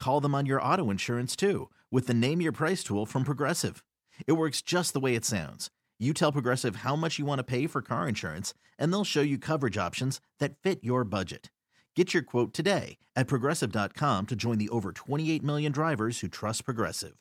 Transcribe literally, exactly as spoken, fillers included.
Call them on your auto insurance too with the Name Your Price tool from Progressive. It works just the way it sounds. You tell Progressive how much you want to pay for car insurance, and they'll show you coverage options that fit your budget. Get your quote today at Progressive dot com to join the over twenty-eight million drivers who trust Progressive.